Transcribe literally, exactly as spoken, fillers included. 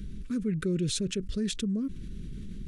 I would go to such a place tomorrow.